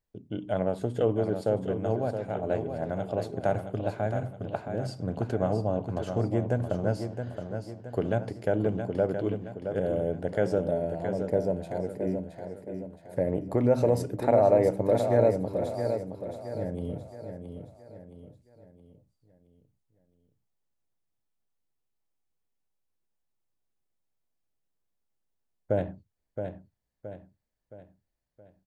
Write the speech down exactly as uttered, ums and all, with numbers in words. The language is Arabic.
انا ما شفتش اول جزء بسبب ان هو اتحرق عليا، يعني انا خلاص كنت عارف كل حاجه في الاحداث من كتر ما هو مشهور جدا. فالناس كلها بتتكلم، كلها بتقول آه، ده كذا، ده عمل كذا، مش عارف ايه. فيعني كل ده خلاص اتحرق عليا، فمبقاش ليها لازمه خلاص يعني. فاهم فاهم فاهم فاهم فاهم